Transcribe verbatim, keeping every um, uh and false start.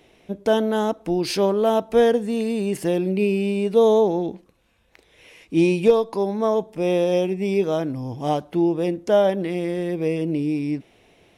ventana puso la perdiz el nido, y yo como perdigano a tu ventana he venido.